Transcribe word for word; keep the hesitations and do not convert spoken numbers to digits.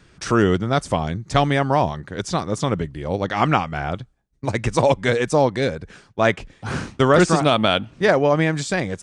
true, then that's fine. Tell me I'm wrong. It's not. That's not a big deal. Like, I'm not mad. Like, it's all good. It's all good. Like, the restaurant Chris is not mad. Yeah. Well, I mean, I'm just saying it's.